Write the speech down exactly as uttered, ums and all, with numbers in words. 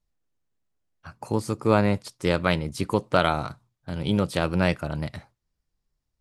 あ、高速はね、ちょっとやばいね。事故ったら、あの、命危ないからね。